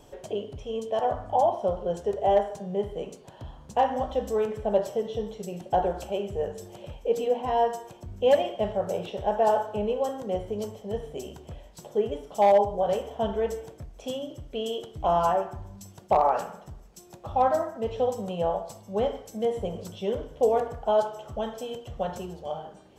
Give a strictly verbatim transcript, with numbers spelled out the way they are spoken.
eighteen that are also listed as missing. I want to bring some attention to these other cases. If you have any information about anyone missing in Tennessee, please call one eight hundred T B I find. Carter Mitchell Neal went missing June fourth of twenty twenty-one.